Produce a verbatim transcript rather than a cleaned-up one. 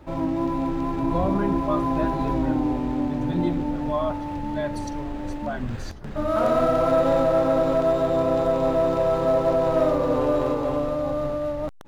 Government was then liberal, with William Ewart Gladstone as Prime Minister.